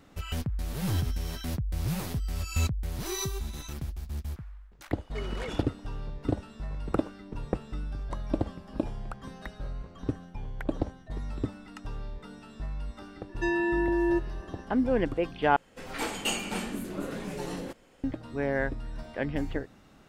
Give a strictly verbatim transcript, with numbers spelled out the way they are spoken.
I'm doing a big job where Dungeon thirteen